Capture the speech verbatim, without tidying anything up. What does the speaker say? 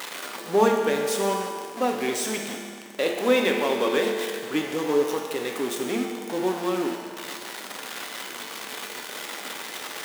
মই পেঞ্চন বা গ্ৰেচুইটি একোৱেই নেপাওঁ বাবে বৃদ্ধ বয়সত কেনেকৈ চলিম ক'ব নোৱাৰোঁ।